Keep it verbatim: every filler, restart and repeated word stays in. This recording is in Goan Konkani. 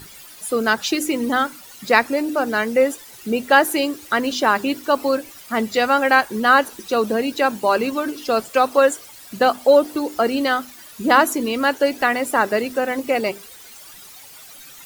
सोनाक्षी सिन्हा, जॅकलीन फर्नांडीस, मिका सिंग आनी शाहिद कपूर हांचे वांगडा नाज चौधरीच्या Bollywood showstoppers the O two Aryna ह्या सिनेमांतय ताणें सादरीकरण केलें.